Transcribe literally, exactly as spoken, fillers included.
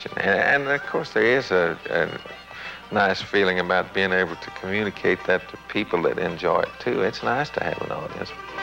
And, and of course, there is a, a nice feeling about being able to communicate that to people that enjoy it, too. It's nice to have an audience.